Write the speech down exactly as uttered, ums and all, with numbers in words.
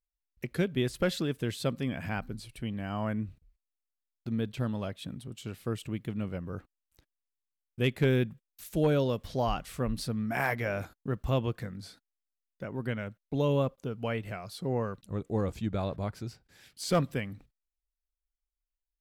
It could be, especially if there's something that happens between now and the midterm elections, which is the first week of November. They could foil a plot from some MAGA Republicans that we're going to blow up the White House or, or or a few ballot boxes. Something.